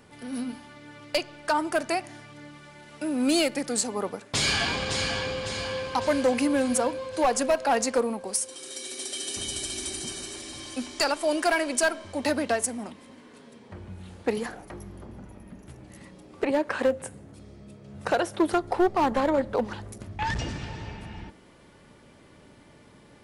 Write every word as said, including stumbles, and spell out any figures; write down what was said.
एक काम करते, मी येते तुझ्या बरोबर. आपण दोघी मिळून जाऊ. तू अजिबात काळजी करू नकोस. त्याला फोन कर आणि विचार कुठे भेटायचं म्हणून. प्रिया, प्रिया खरंच खरंच तुझा खूप आधार वाटतो मला.